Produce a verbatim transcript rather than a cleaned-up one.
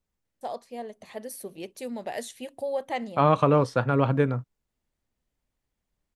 سقط فيها الاتحاد السوفيتي وما بقاش فيه قوة تانية. اه خلاص احنا لوحدنا.